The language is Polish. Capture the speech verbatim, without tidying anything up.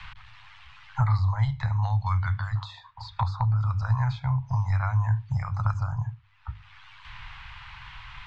Rozmaite mogłyby być sposoby rodzenia się, umierania i odradzania.